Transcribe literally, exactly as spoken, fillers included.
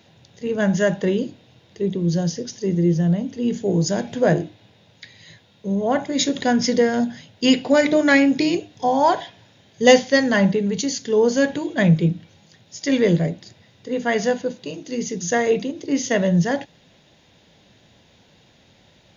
three ones are three, three twos are six, three threes are nine, three fours are twelve. What we should consider? Equal to nineteen or less than nineteen, which is closer to nineteen. Still we'll write three fives are fifteen, three sixes are eighteen, three sevens are